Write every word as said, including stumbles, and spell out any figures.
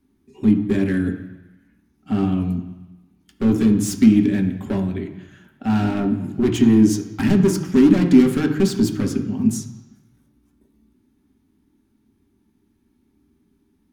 better, um, both in speed and quality, um, which is, I had this great idea for a Christmas present once.